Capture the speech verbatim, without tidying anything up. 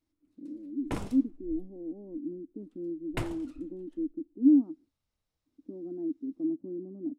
えー、モビリティの方を向いて政治が動いていくっていうのはしょうがないというか、まあ、そういうものだ